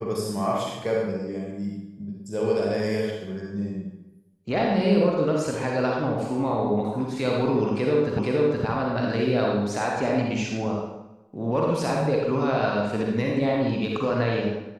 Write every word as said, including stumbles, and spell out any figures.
بس ما اعرفش الكبة دي يعني دي بتزود عليها ايه عشان تبقى الاتنين؟ يعني هي برضو نفس الحاجة، لحمة مفرومة ومخلوط فيها برغل كده وبتتعمل مقلية أو ساعات يعني بيشوها. وبرضو ساعات بياكلوها في لبنان، يعني بياكلوها نية.